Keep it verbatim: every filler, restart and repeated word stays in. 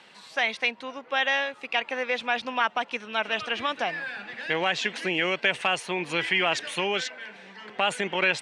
Sens tem tudo para ficar cada vez mais no mapa aqui do Nordeste Transmontano. Eu acho que sim, eu até faço um desafio às pessoas que passem por esta